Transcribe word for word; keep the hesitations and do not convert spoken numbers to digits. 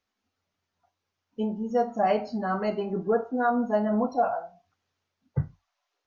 In dieser Zeit nahm er den Geburtsnamen seiner Mutter an.